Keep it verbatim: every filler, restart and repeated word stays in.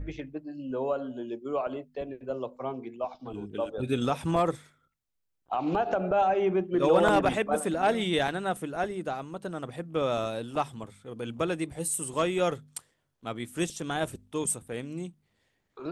بحبش البيض اللي هو اللي بيقولوا عليه التاني ده، اللي فرنجي الاحمر والابيض. البيض الاحمر عامة بقى اي بيض من اللي لو هو انا اللي بحب في بيتبلع ده. القلي، يعني انا في القلي ده عامة انا بحب الاحمر. البلدي بحسه صغير، ما بيفرش معايا في الطوسة، فاهمني؟